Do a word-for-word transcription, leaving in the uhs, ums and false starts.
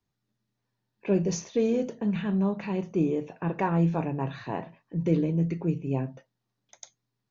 Roedd y stryd yng nghanol Caerdydd ar gau bore Mercher yn dilyn y digwyddiad.